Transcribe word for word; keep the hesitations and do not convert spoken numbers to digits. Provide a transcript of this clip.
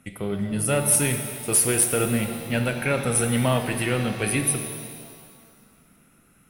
Деколонизации, со своей стороны, неоднократно занимал определенную позицию